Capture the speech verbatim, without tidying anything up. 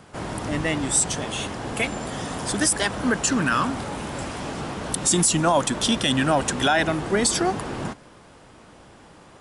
and then you stretch. Okay, so this step number two now. Since you know how to kick and you know how to glide on breaststroke,